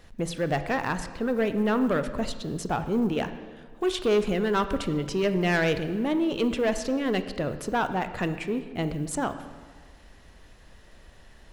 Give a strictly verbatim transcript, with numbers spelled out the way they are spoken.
Miss Rebecca asked him a great number of questions about India, which gave him an opportunity of narrating many interesting anecdotes about that country and himself.